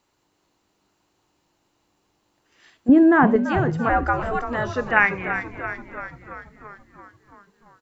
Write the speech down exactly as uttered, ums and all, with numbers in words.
Не надо делать мое комфортное ожидание.